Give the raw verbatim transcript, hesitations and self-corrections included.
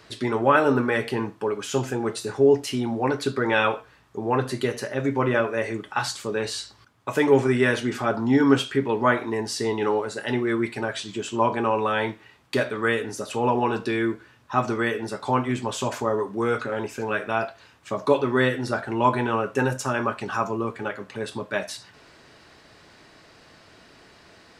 It's been a while in the making, but it was something which the whole team wanted to bring out and wanted to get to everybody out there who'd asked for this. I think over the years we've had numerous people writing in saying, you know, is there any way we can actually just log in online, get the ratings? That's all I want to do, have the ratings. I can't use my software at work or anything like that. If I've got the ratings, I can log in on a dinner time, I can have a look and I can place my bets.